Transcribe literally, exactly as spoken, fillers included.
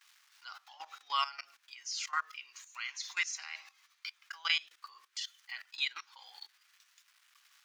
The ortolan is served in French cuisine, typically cooked and eaten whole.